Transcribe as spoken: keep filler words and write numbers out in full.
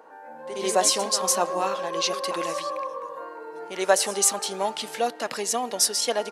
Élévation sans savoir la légèreté de la vie. Élévation des sentiments qui flottent à présent dans ce ciel à